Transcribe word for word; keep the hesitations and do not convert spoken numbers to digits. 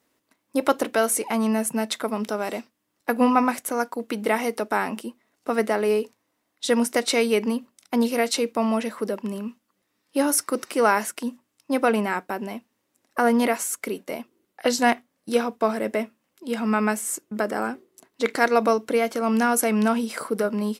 Nepotrpel si ani na značkovom tovare. Ak mu mama chcela kúpiť drahé topánky, povedal jej, že mu stačia jedny a nech radšej pomôže chudobným. Jeho skutky lásky neboli nápadné, ale neraz skryté. Až na jeho pohrebe jeho mama zbadala, že Karlo bol priateľom naozaj mnohých chudobných